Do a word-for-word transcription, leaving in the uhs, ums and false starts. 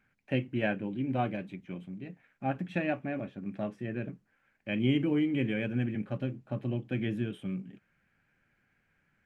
tek bir yerde olayım daha gerçekçi olsun diye. Artık şey yapmaya başladım, tavsiye ederim. Yani yeni bir oyun geliyor ya da ne bileyim kata- katalogda geziyorsun.